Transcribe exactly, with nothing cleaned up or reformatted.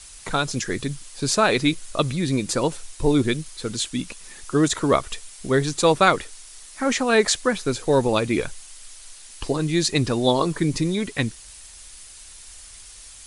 concentrated, society, abusing itself, polluted, so to speak, grows corrupt, wears itself out. How shall I express this horrible idea? Plunges into long, continued, and